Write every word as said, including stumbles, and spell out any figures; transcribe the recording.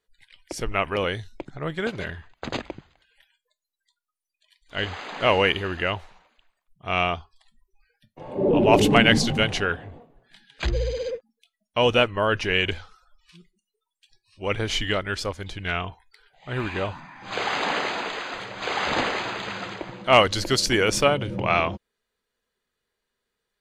Except not really. How do I get in there? I oh wait, here we go. Uh, I'm off to my next adventure. Oh, that Mara Jade. What has she gotten herself into now? Oh, here we go. Oh, it just goes to the other side? Wow.